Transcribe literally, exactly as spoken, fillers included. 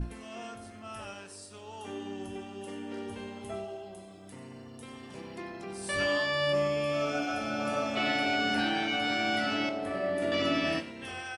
floods my soul.